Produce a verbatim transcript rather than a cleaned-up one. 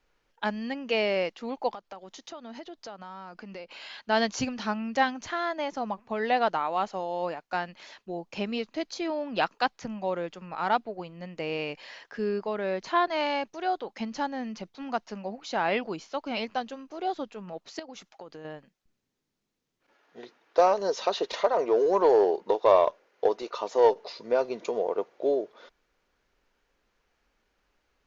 않는 게 좋을 것 같다고 추천을 해줬잖아. 근데 나는 지금 당장 차 안에서 막 벌레가 나와서 약간 뭐 개미 퇴치용 약 같은 거를 좀 알아보고 있는데 그거를 차 안에 뿌려도 괜찮은 제품 같은 거 혹시 알고 있어? 그냥 일단 좀 뿌려서 좀 없애고 싶거든. 일단은 사실 차량 용으로 너가 어디 가서 구매하긴 좀 어렵고